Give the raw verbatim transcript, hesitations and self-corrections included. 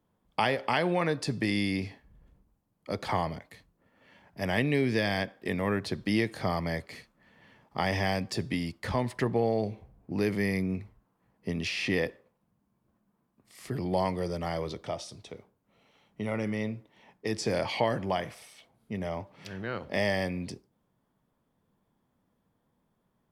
I I wanted to be a comic. And I knew that in order to be a comic, I had to be comfortable living in shit for longer than I was accustomed to. You know what I mean? It's a hard life, you know? I know. And